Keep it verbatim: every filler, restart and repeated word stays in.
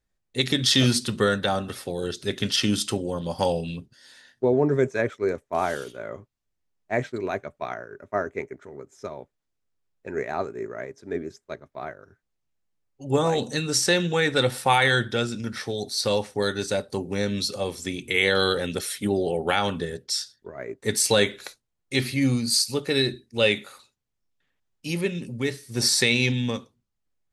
It can choose to burn down the forest. It can choose to warm a home. Well, I wonder if it's actually a fire though. Actually, like a fire. A fire can't control itself in reality, right? So maybe it's like a fire. Like, Well, in the same way that a fire doesn't control itself, where it is at the whims of the air and the fuel around it, right. it's like if you s- look at it like even with the same